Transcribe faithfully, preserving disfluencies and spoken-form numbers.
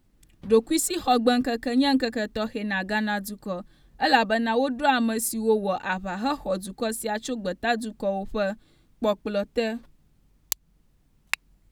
Ɖokuisixɔgbeŋkeke nye ŋkeke tɔxɛ na Ghana dukɔ, elabena woɖo ame siwo wɔ aʋa hexɔ dukɔ sia tso gbetadukɔwo ƒe kpɔkplɔ te.